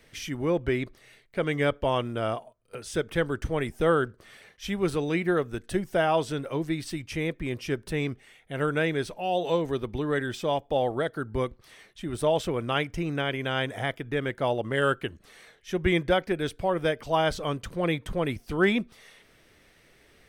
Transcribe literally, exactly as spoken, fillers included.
She will be coming up on uh, September twenty-third. She was a leader of the two thousand O V C championship team, and her name is all over the Blue Raiders softball record book. She was also a nineteen ninety-nine Academic All-American. She'll be inducted as part of that class on twenty twenty-three.